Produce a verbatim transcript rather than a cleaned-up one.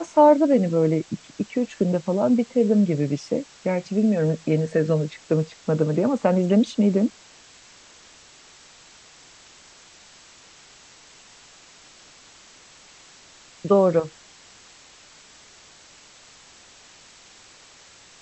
sardı beni böyle iki üç günde falan bitirdim gibi bir şey. Gerçi bilmiyorum yeni sezonu çıktı mı çıkmadı mı diye ama sen izlemiş miydin? Doğru.